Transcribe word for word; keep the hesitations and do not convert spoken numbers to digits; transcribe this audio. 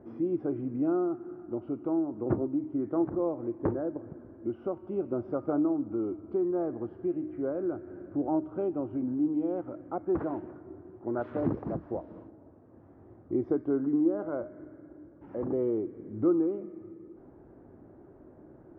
Ici, il s'agit bien, dans ce temps dont on dit qu'il est encore les ténèbres, de sortir d'un certain nombre de ténèbres spirituelles pour entrer dans une lumière apaisante, qu'on appelle la foi. Et cette lumière, elle est donnée